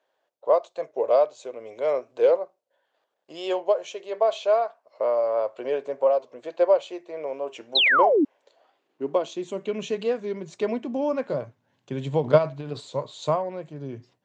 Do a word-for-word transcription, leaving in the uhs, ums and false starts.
quatro temporadas, se eu não me engano, dela. E eu, ba- eu cheguei a baixar a primeira temporada, até baixei, tem no notebook meu. Eu baixei, só que eu não cheguei a ver, mas disse que é muito boa, né, cara? Aquele advogado dele, Sa- Saul, né? Aquele.